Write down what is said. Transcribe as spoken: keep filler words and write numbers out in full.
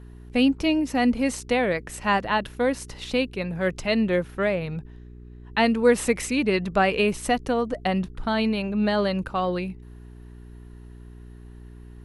Faintings and hysterics had at first shaken her tender frame, and were succeeded by a settled and pining melancholy.